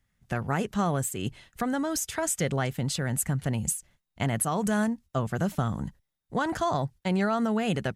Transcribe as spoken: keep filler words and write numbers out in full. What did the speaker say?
The right policy from the most trusted life insurance companies. And it's all done over the phone. One call, and you're on the way to the